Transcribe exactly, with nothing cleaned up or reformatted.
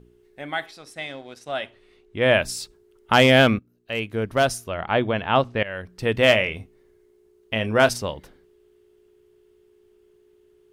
And Microsoft saying it was like, yes, I am a good wrestler. I went out there today and wrestled.